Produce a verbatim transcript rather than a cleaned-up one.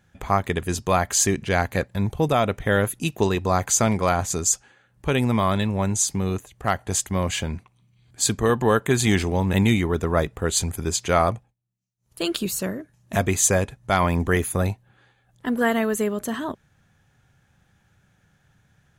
pocket of his black suit jacket and pulled out a pair of equally black sunglasses, putting them on in one smooth, practiced motion. "Superb work as usual. I knew you were the right person for this job." "Thank you, sir," Abby said, bowing briefly. "I'm glad I was able to help."